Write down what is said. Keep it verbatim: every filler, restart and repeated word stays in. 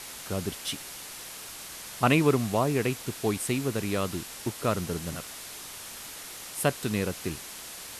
அதிர்ச்சி. அனைவரும் வாயடைத்து போய் செய்வதறியாது உட்கார்ந்திருந்தனர். சற்று நேரத்தில்